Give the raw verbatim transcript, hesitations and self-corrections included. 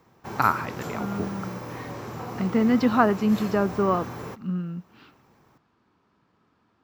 大海的辽阔。哎，对，那句话的金句叫做，嗯，